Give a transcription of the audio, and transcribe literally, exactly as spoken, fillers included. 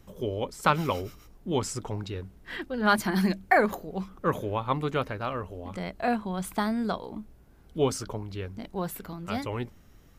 活三楼卧室空间。为什么要强调那个二活？二活啊，他们都叫台大二活啊。对，二活三楼卧室空间。对，卧室空间。啊，总